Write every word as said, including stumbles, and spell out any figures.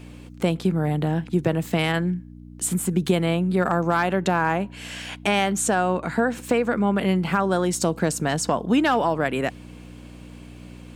Thank you, Miranda. You've been a fan since the beginning. You're our ride or die. And so her favorite moment in How Lily Stole Christmas, well, we know already that